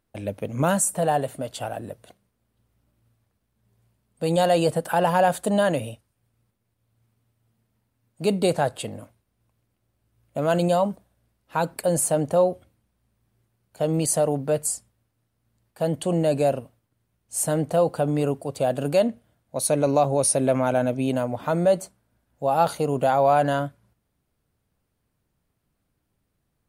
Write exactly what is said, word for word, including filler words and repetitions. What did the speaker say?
አለብን ማስተላለፍ መቻል አለብን በእኛ ላይ የተጣለ ኃላፊነትና ነው ይሄ ግዴታችን ነው ለማንኛውም ሐቅን ሰምተው ከሚሰሩበት ከንቱን ነገር ሰምተው ከሚርቁት ያድርገን ወሰለላሁ ወሰለም على نبينا محمد واخر دعوانا